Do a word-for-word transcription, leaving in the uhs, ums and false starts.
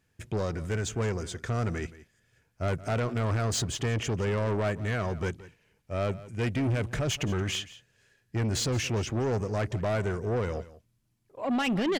blood of Venezuela's economy. Uh, I don't know how substantial they are right now, but uh, they do have customers in the socialist world that like to buy their oil. Oh, my goodness.